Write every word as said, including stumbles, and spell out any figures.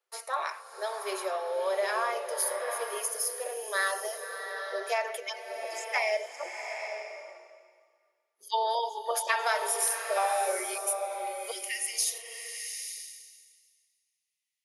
Tá lá. Não vejo a hora. Ai, tô super feliz, tô super animada. Eu quero que dê tudo certo. Vou, vou postar vários stories, vou trazer